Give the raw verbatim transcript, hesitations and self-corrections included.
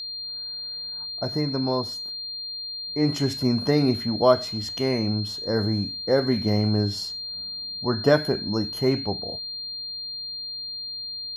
I think the most interesting thing, if you watch these games, every every game, is we're definitely capable.